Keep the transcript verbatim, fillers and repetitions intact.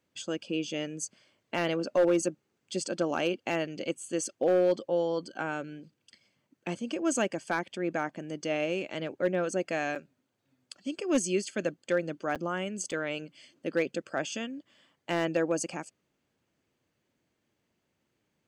special occasions, and it was always a just a delight. And it's this old, old, um, I think it was like a factory back in the day, and it, or no, it was like a, I think it was used for the, during the bread lines during the Great Depression, and there was a cafe